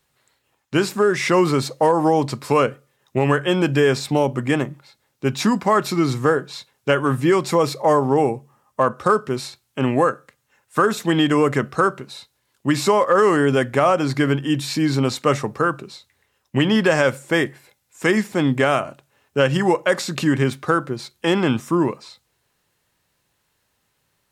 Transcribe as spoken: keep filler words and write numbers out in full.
This verse shows us our role to play when we're in the day of small beginnings. The two parts of this verse that reveal to us our role are purpose and work. First, we need to look at purpose. We saw earlier that God has given each season a special purpose. We need to have faith, faith in God, that He will execute His purpose in and through us.